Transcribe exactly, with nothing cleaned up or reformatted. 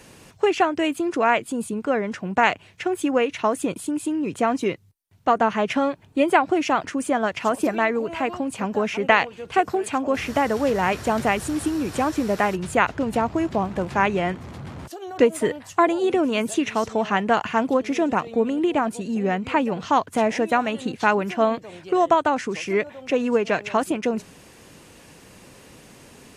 会上对金主爱进行个人崇拜，称其为朝鲜新兴女将军。报道还称，演讲会上出现了朝鲜迈入太空强国时代，太空强国时代的未来将在新兴女将军的带领下更加辉煌等发言。对此，二零一六年弃朝投韩的韩国执政党国民力量籍议员泰永浩在社交媒体发文称，若报道属实，这意味着朝鲜政